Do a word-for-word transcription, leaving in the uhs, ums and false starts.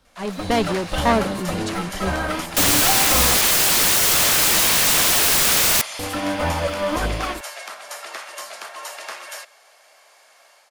I beg your pardon, my champion.